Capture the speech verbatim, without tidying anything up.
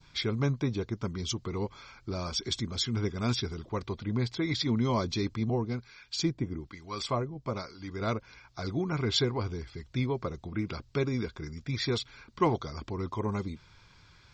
inicialmente, ya que también superó las estimaciones de ganancias del cuarto trimestre y se unió a J P Morgan, Citigroup y Wells Fargo para liberar algunas reservas de efectivo para cubrir las pérdidas crediticias provocadas por el coronavirus.